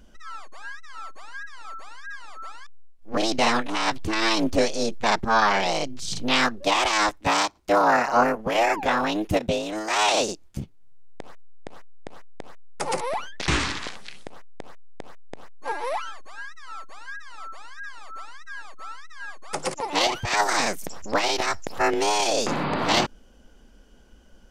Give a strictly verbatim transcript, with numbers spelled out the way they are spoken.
We don't have time to eat the porridge. Now get out that door or we're going to be late. Hey fellas, wait up for me. Hey